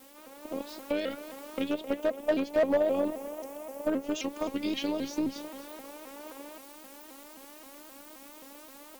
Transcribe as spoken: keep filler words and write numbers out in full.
Say, I just picked up, I just got my own artificial propagation license.